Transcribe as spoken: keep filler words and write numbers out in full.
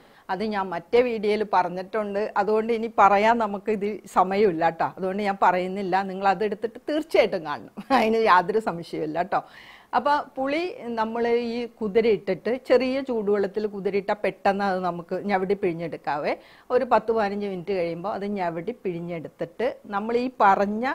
അത് ഞാൻ മറ്റേ വീഡിയോയിൽ പറഞ്ഞിട്ടുണ്ട്. അതുകൊണ്ട് ഇനി പറയാൻ നമുക്ക് ഇത് സമയമില്ല കേട്ടോ. അതുകൊണ്ട് ഞാൻ പറയുന്നില്ല. നിങ്ങൾ അതെടുത്തിട്ട് തീർച്ചയായിട്ടും കാണണം, അതിന് യാതൊരു സംശയമില്ല കേട്ടോ. അപ്പോൾ പുളി നമ്മൾ ഈ കുതിര ഇട്ടിട്ട് ചെറിയ ചൂടുവെള്ളത്തിൽ കുതിരയിട്ടാൽ പെട്ടെന്ന് അത് നമുക്ക് ഞവടി പിഴിഞ്ഞെടുക്കാവേ. ഒരു പത്ത് പതിനഞ്ച് മിനിറ്റ് കഴിയുമ്പോൾ അത് ഞവടി പിഴിഞ്ഞെടുത്തിട്ട് നമ്മൾ ഈ പറഞ്ഞ